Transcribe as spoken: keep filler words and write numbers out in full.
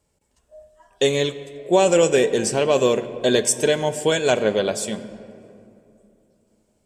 En el cuadro de El Salvador, el extremo fue la revelación.